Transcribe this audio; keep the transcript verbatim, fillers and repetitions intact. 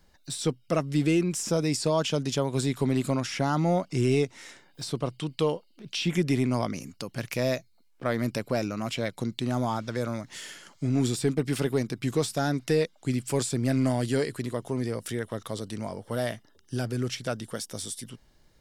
sopravvivenza dei social, diciamo così, come li conosciamo, e soprattutto cicli di rinnovamento, perché probabilmente è quello, no? Cioè continuiamo ad avere un, un uso sempre più frequente, più costante, quindi forse mi annoio e quindi qualcuno mi deve offrire qualcosa di nuovo. Qual è la velocità di questa sostituzione?